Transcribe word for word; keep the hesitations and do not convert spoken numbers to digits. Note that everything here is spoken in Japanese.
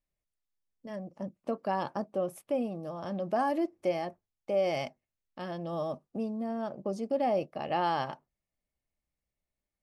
なんあとか、あとスペインの、あのバールってあって、あのみんなごじぐらいから